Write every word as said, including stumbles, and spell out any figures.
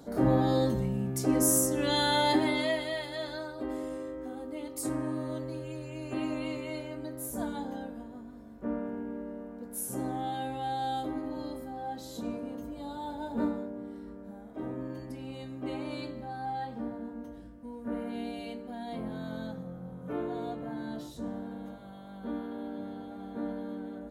כל בית ישראל הנתונים בצרה, בצרה ובשביה, העומדים בין בים ובין בים הבשה.